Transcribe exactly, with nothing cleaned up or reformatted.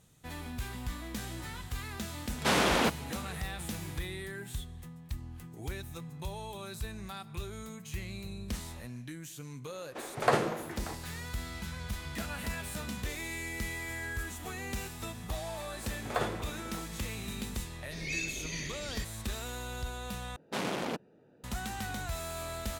Gonna have some beers with the boys in my blue jeans and do some butt stuff. Gonna have some beers with the boys in my blue jeans and do some butt stuff. Oh,